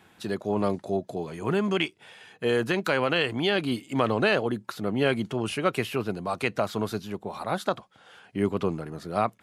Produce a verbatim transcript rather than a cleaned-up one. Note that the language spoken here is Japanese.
知で江南高校がよねんぶり、えー、前回はね宮城今のねオリックスの宮城投手が決勝戦で負けた、その雪辱を晴らしたということになりますが、